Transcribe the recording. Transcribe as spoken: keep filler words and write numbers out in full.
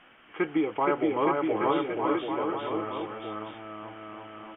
could be a viable mode for us.